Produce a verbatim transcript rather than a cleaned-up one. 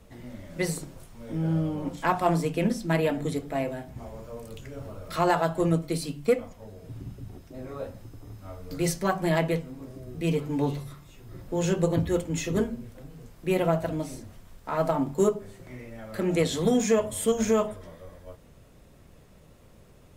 Біз апамыз екеміз, Мариям Көзекбаева, қалаға көмектесейік деп бесплатный обед беретін болдық. Уже бүгін төртінші күн беріп атырмыз. Адам көп, кімде жылу жоқ, су жоқ.